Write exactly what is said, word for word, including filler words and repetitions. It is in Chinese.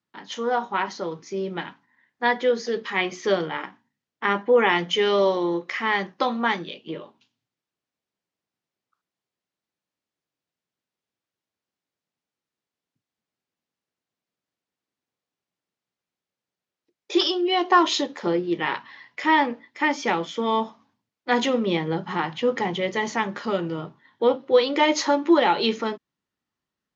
啊，除了滑手机嘛，那就是拍摄啦，啊，不然就看动漫也有。听音乐倒是可以啦，看看小说那就免了吧，就感觉在上课呢。我我应该撑不了一分